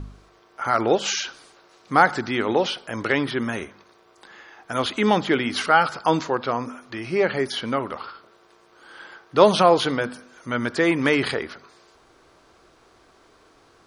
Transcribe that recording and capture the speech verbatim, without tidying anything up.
haar los, maak de dieren los en breng ze mee. En als iemand jullie iets vraagt, antwoord dan, de Heer heeft ze nodig. Dan zal ze met, me meteen meegeven.